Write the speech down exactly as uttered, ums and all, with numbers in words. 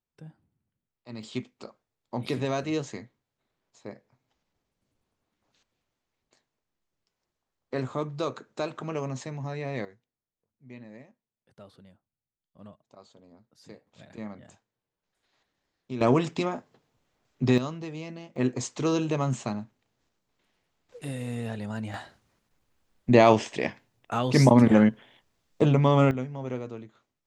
En Egipto. Aunque es debatido, sí. Sí. El hot dog, tal como lo conocemos a día de hoy, viene de Estados Unidos, ¿o no? Estados Unidos, sí, bueno, efectivamente. Ya. Y la última, ¿de dónde viene el strudel de manzana? Eh, Alemania. De Austria. Austria. Que es más o menos lo mismo. Es lo más o menos lo mismo, pero católico.